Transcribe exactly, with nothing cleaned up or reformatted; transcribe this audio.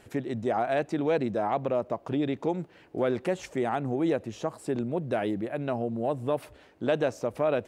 في الادعاءات الواردة عبر تقريركم والكشف عن هوية الشخص المدعي بأنه موظف لدى السفارة